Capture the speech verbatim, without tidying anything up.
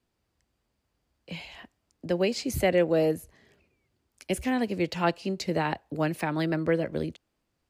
the way she said it was, it's kind of like if you're talking to that one family member that really